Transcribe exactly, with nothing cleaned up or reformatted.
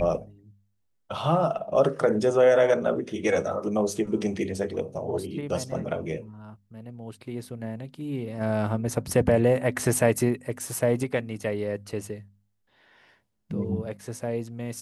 और हाँ, और क्रंचेस वगैरह करना भी ठीक ही रहता है, मतलब मैं उसकी भी तीन तीन सेट करता हूँ, वो भी मोस्टली दस मैंने पंद्रह के। हाँ, मैंने मोस्टली ये सुना है ना कि अ, हमें सबसे पहले एक्सरसाइज एक्सरसाइज ही करनी चाहिए अच्छे से। तो हम्म। एक्सरसाइज में